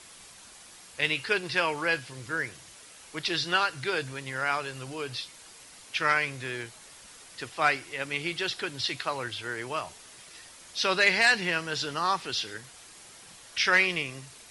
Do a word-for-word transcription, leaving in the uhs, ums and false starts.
And he couldn't tell red from green, which is not good when you're out in the woods trying to to fight. I mean, he just couldn't see colors very well. So they had him as an officer training